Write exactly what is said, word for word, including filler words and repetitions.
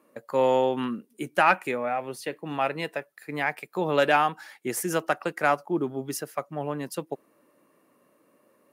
Jako i tak, jo, já prostě jako marně tak nějak jako hledám, jestli za takhle krátkou dobu by se fakt mohlo něco pokazit.